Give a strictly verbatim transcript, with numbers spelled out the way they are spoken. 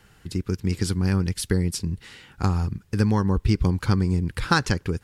deep with me because of my own experience and um, the more and more people I'm coming in contact with.